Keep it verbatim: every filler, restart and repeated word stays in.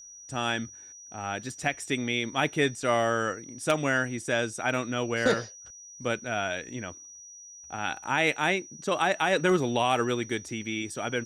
time, uh, just texting me. My kids are somewhere, he says. I don't know where, but uh, you know, uh, I I so I, I there was a lot of really good T V. So I've been